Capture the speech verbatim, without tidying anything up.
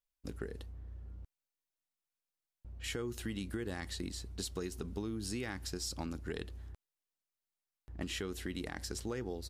the grid. Show three D Grid Axes displays the blue Z-axis on the grid, and Show three D Axis Labels